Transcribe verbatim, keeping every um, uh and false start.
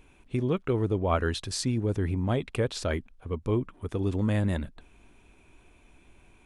He looked over the waters to see whether he might catch sight of a boat with a little man in it.